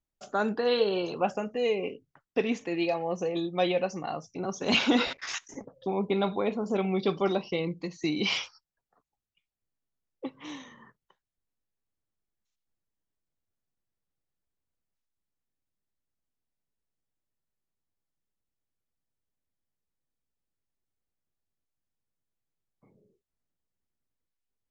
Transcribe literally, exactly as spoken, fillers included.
bastante, bastante triste, digamos, el Mayoras Mask, que no sé, como que no puedes hacer mucho por la gente, sí.